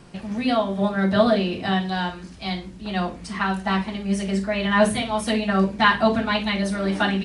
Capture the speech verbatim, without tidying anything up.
real vulnerability, and um, and you know, to have that kind of music is great. And I was saying also, you know, that open mic night is really funny